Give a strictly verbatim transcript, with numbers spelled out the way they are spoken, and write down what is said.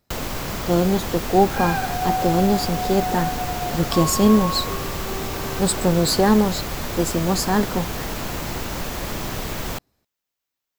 A todos nos preocupa, a todos nos inquieta, pero ¿qué hacemos? Nos pronunciamos, decimos algo.